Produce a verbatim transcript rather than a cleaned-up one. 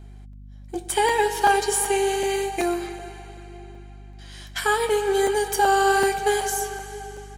I'm terrified to see you hiding in the darkness.